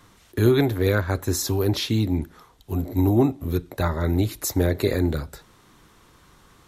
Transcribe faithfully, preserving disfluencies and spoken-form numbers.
Irgendwer hat es so entschieden, und nun wird daran nichts mehr geändert.